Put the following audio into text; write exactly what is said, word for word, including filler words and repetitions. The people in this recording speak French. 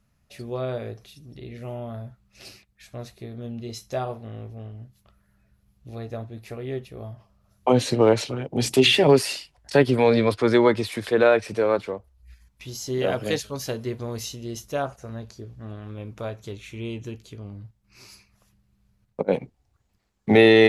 Tu vois, euh, tu- les gens, euh, je pense que même des stars vont, vont, vont être un peu curieux, tu vois. Ouais, c'est vrai, c'est vrai. Mais c'était cher aussi. C'est vrai qu'ils vont, ils vont se poser, ouais, qu'est-ce que tu fais là, et cetera. Tu vois. Puis c'est, Et après, après. je pense que ça dépend aussi des stars. T'en as qui vont même pas te calculer, d'autres qui vont. Ouais. Mais